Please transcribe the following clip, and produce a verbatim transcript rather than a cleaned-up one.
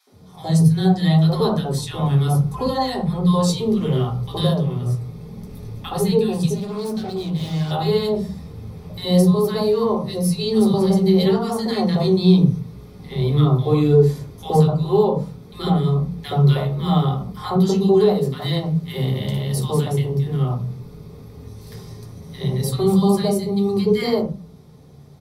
本質なんじゃないかと私は思います。これがね、本当シンプルなことだと思います。安倍政権を引きずり下ろすために、えー、安倍、えー、総裁を、えー、次の総裁選で選ばせないために、えー、今こういう工作を今の段階、まあ半年後ぐらいですかね、えー、総裁選っていうのは、えー、その総裁選に向けて